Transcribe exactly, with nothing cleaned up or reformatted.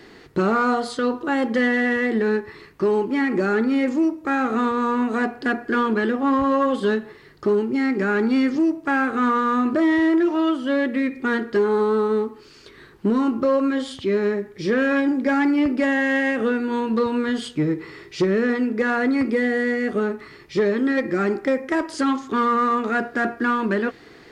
Passe auprès d'elle, combien gagnez-vous par an? Rataplan, belle rose, combien gagnez-vous par an? Belle rose du printemps. Mon beau monsieur, je ne gagne guère, mon beau monsieur, je ne gagne guère, je ne gagne que quatre cents francs, rataplan, belle rose.